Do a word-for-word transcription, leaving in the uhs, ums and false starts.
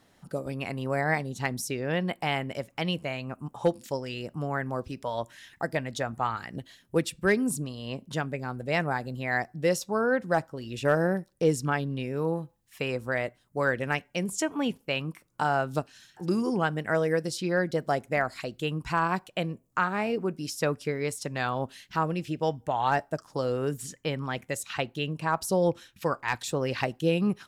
going anywhere anytime soon. And if anything, hopefully more and more people are going to jump on, which brings me jumping on the bandwagon here. This word recleisure is my new favorite word. And I instantly think of Lululemon earlier this year did like their hiking pack. And I would be so curious to know how many people bought the clothes in like this hiking capsule for actually hiking